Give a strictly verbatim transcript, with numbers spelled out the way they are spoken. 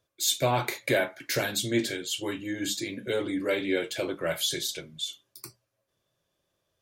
Spark gap transmitters were used in early radio telegraph systems.